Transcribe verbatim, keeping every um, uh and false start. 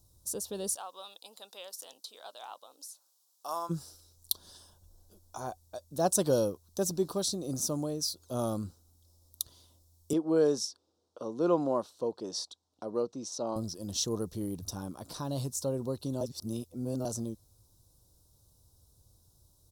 is for this album in comparison to your other albums? Um, I, I that's like a that's a big question in some ways. Um, it was a little more focused. I wrote these songs in a shorter period of time. I kind of had started working on